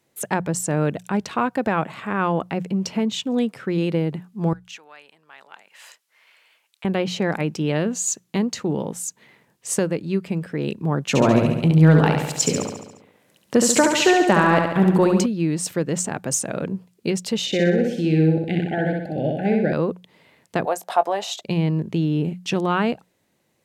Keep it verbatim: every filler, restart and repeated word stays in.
This episode, I talk about how I've intentionally created more joy in my life. And I share ideas and tools so that you can create more joy, joy in your life too. The structure that I'm going to use for this episode is to share with you an article I wrote that was published in the July